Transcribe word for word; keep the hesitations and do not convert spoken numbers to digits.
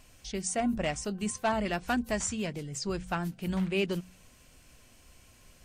C'è sempre a soddisfare la fantasia delle sue fan che non vedono